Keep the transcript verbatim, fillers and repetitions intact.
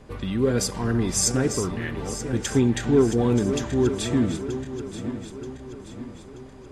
The U S Army Sniper Manual between Tour one and Tour two.